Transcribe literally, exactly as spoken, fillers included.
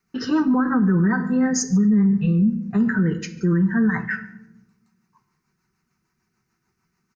became one of the wealthiest women in Anchorage during her life.